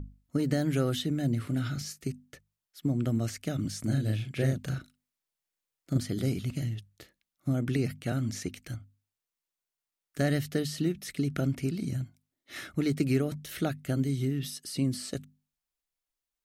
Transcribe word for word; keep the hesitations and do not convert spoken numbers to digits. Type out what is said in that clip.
och i den rör sig människorna hastigt, som om de var skamsna eller rädda. De ser löjliga ut och har bleka ansikten. Därefter sluts klippan till igen, och lite grått flackande ljus syns ett